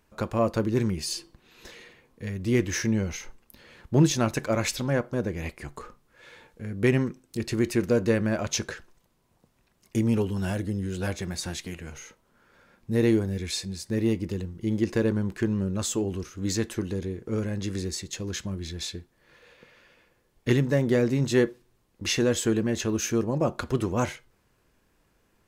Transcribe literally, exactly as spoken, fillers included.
kapağı atabilir miyiz e, diye düşünüyor. Bunun için artık araştırma yapmaya da gerek yok. E, benim Twitter'da D M açık. Emin olun her gün yüzlerce mesaj geliyor. Nereyi önerirsiniz? Nereye gidelim? İngiltere mümkün mü? Nasıl olur? Vize türleri, öğrenci vizesi, çalışma vizesi. Elimden geldiğince bir şeyler söylemeye çalışıyorum ama kapı duvar.